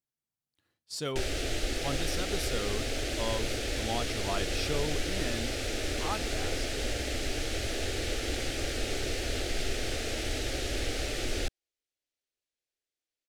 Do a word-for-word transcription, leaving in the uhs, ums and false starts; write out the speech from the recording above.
So, on this episode of the Launch Your Life show and podcast,